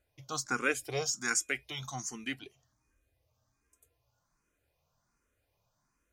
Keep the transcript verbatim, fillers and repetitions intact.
Objetos terrestres de aspecto inconfundible.